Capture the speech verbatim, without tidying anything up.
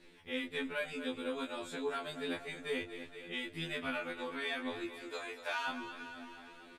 eh, tempranito, pero bueno, seguramente la gente eh, tiene para recorrer los distintos stands